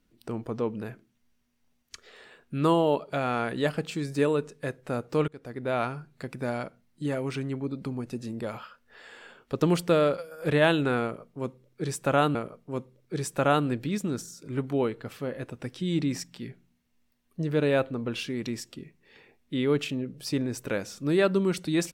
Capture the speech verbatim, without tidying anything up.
и тому подобное. Но э, я хочу сделать это только тогда, когда я уже не буду думать о деньгах. Потому что реально вот ресторан, вот ресторанный бизнес, любой кафе, это такие риски, невероятно большие риски и очень сильный стресс. Но я думаю, что если